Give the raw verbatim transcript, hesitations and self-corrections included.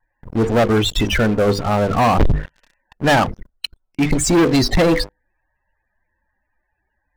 with levers to turn those on and off. Now, you can see that these tanks